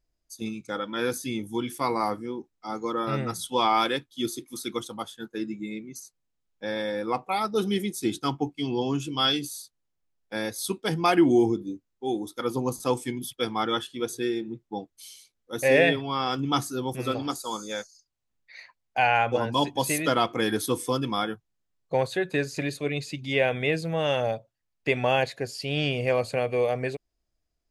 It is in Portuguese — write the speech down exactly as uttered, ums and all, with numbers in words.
Sim, cara, mas assim, vou lhe falar, viu? Agora, na Hum, sua área, que eu sei que você gosta bastante aí de games, é, lá para dois mil e vinte e seis, tá um pouquinho longe, mas é, Super Mario World. Pô, os caras vão lançar o filme do Super Mario, eu acho que vai ser muito bom. Vai ser é. uma animação, vão fazer uma animação ali, é. Nossa. Ah, Porra, mano, mal se, posso se ele, esperar pra ele, eu sou fã de Mario. com certeza, se eles forem seguir a mesma temática, assim, relacionado à mesma.